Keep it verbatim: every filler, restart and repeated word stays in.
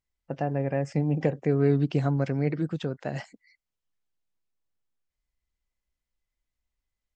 पता लग रहा है स्विमिंग करते हुए भी कि हाँ मरमेड भी कुछ होता है।